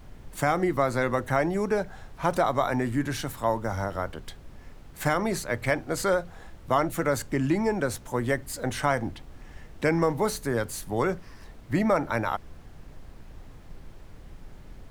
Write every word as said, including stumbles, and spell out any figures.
Fermi war selber kein Jude, hatte aber eine jüdische Frau geheiratet. Fermis Erkenntnisse waren für das Gelingen des Projekts entscheidend. Denn man wusste jetzt wohl, wie man eine